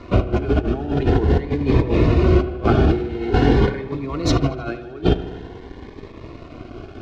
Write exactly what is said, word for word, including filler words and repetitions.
no me encontré en eh, reuniones como la de hoy